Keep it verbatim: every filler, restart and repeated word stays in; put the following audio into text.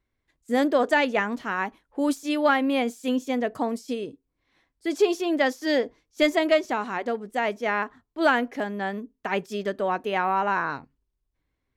只能躲在阳台呼吸外面新鲜的空气。最庆幸的是，先生跟小孩都不在家，不然可能代志就大条啊啦。